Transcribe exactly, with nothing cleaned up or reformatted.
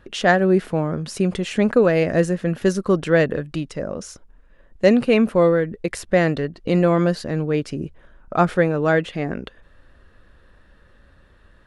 shadowy form seemed to shrink away as if in physical dread of details. Then came forward, expanded, enormous and weighty, offering a large hand.